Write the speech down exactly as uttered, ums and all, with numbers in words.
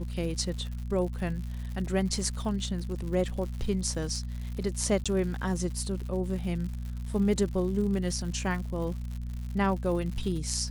dislocated, broken, and rent his conscience with red-hot pincers, it had said to him as it stood over him, formidable, luminous, and tranquil, "Now go in peace."